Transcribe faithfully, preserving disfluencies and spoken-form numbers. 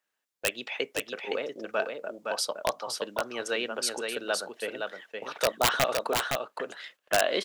بجيب حته رقاق وبسقطها في الباميه زي البسكوت في اللبن، فاهم، واطلعها واكلها. فايش